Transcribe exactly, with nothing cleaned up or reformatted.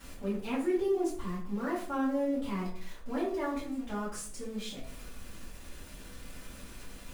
When everything was packed, my father and the cat went down to the docks to the ship.